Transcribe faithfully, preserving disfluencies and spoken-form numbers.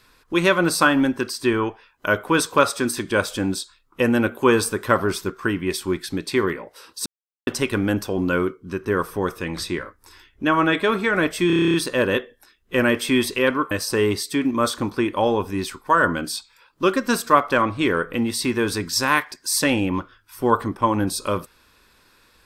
We have an assignment that's due, a quiz question suggestions, and then a quiz that covers the previous week's material. So I'm going to take a mental note that there are four things here. Now when I go here and I choose Edit, and I choose Add, I say student must complete all of these requirements, look at this drop down here and you see those exact same four components of